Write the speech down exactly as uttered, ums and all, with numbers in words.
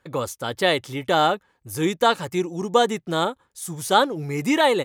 घोस्ताच्या ऍथलीटाक जैताखातीर उर्बा दितना सुसान उमेदीर आयलें.